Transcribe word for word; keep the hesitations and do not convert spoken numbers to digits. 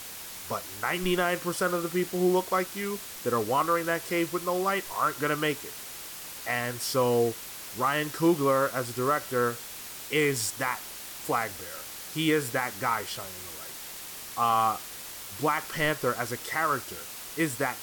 But ninety-nine percent of the people who look like you that are wandering that cave with no light aren't going to make it. And so Ryan Coogler, as a director, is that flag bearer. He is that guy shining the light. Uh, Black Panther, as a character, is that